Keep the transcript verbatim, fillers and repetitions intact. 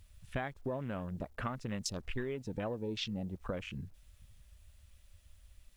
Fact well known that continents have periods of elevation and depression.